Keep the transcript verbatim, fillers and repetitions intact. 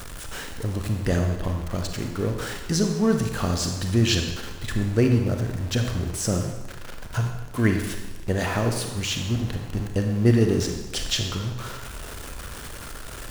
and looking down upon the prostrate girl, is a worthy cause of division between lady mother and gentleman's son, a grief in a house where she wouldn't have been admitted as a kitchen girl.